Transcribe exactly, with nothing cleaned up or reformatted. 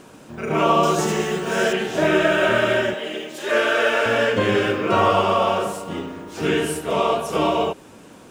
Rozimej cienie blaski, wszystko co